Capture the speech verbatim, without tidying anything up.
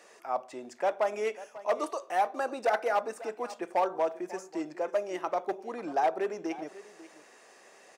आप चेंज कर पाएंगे। और दोस्तों ऐप में भी जाके आप इसके कुछ डिफॉल्ट वॉच फेसेस चेंज कर पाएंगे। यहाँ पे आपको पूरी लाइब्रेरी देखने